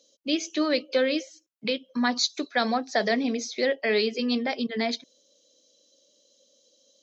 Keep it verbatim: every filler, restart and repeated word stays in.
These two victories did much to promote Southern Hemisphere racing in the international.